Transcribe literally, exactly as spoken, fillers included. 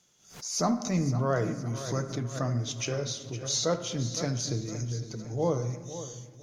Something bright reflected from his chest with such intensity that the boy